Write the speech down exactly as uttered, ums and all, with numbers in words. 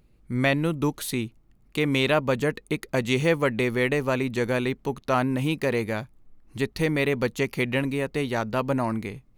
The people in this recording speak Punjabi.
ਮੈਨੂੰ ਦੁੱਖ ਸੀ ਕਿ ਮੇਰਾ ਬਜਟ ਇੱਕ ਅਜਿਹੇ ਵੱਡੇ ਵਿਹੜੇ ਵਾਲੀ ਜਗ੍ਹਾ ਲਈ ਭੁਗਤਾਨ ਨਹੀਂ ਕਰੇਗਾ ਜਿੱਥੇ ਮੇਰੇ ਬੱਚੇ ਖੇਡਣਗੇ ਅਤੇ ਯਾਦਾਂ ਬਣਾਉਣਗੇ।